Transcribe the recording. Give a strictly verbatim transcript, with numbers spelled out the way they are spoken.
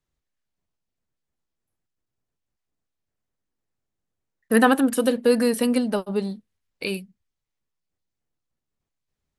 طب انت عامة بتفضل البرجر سنجل دبل؟ ايه؟